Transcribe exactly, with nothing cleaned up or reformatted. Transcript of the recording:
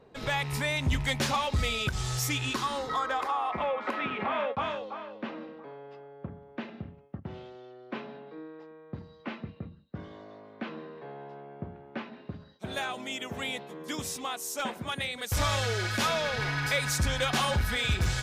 Back then you can call me C E O of the R O C. Ho, ho. Allow me to reintroduce myself. My name is Ho, O, H to the O V.